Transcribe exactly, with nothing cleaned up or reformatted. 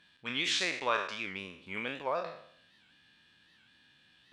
When you say blood, do you mean human blood?